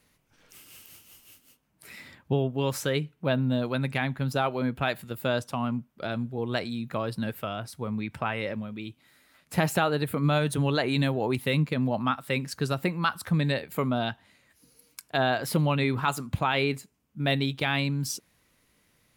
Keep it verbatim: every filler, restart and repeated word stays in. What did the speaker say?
Well, we'll see when the when the game comes out. When we play it for the first time, um, we'll let you guys know first when we play it and when we test out the different modes, and we'll let you know what we think and what Matt thinks. Because I think Matt's coming at it from a uh, someone who hasn't played many games.